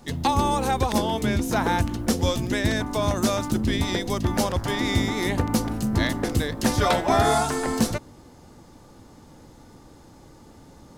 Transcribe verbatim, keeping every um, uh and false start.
We all have a home inside that was meant for us to be what we want to be. And it's your world.